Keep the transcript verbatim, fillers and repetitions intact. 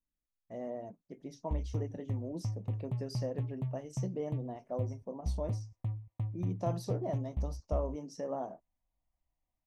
é, e principalmente letra de música, porque o teu cérebro ele tá recebendo, né, aquelas informações e tá absorvendo, né? Então, se tu tá ouvindo, sei lá,